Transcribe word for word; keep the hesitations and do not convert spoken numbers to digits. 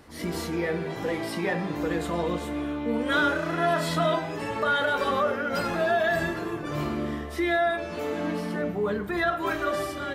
Si siempre y siempre sos una razón para volver, siempre se vuelve a Buenos Aires.